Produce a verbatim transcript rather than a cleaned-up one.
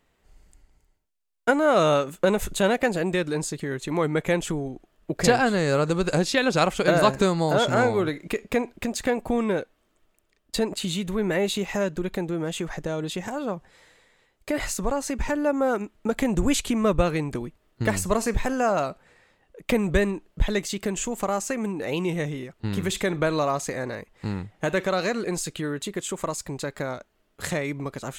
انا انا انا كانت عندي هاد الانسكيورتي المهم ما كانش وكان حتى انا راه دابا هادشي علاش عرفت اكزاكتومون شنو انا نقول لك كنت كنكون تيجي دوي معايا شي حد ولا كندوي مع شي وحده ولا شي حاجه كنحس براسي بحال ما ما كندويش كيما باغي ندوي كنحس براسي بحال كنبان بحال داكشي كنشوف راسي من عينيها هي كيفاش كنبان لراسي انا هذاك راه غير الانسكيورتي كتشوف راسك انت خايب ما كتعرفش